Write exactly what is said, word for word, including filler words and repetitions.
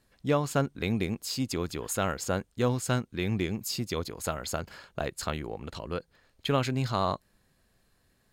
幺三零零七九九三二三幺三零零七九九三二三来参与我们的讨论。曲老师您好。